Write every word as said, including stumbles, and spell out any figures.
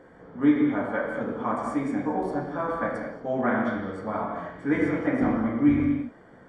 Really perfect for the party season, but also perfect all round you as well. So these are the things I'm going to be really